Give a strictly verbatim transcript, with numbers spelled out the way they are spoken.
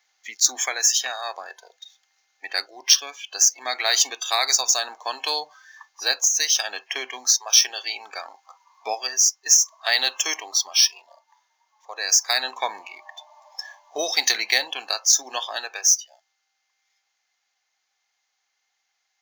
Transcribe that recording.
wie zuverlässig er arbeitet. Mit der Gutschrift des immer gleichen Betrages auf seinem Konto setzt sich eine Tötungsmaschinerie in Gang. Boris ist eine Tötungsmaschine, vor der es keinen Kommen gibt. Hochintelligent und dazu noch eine Bestie.